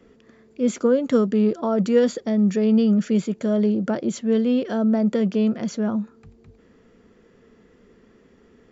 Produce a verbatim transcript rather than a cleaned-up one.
it's going to be arduous and draining physically but it's really A mental game as well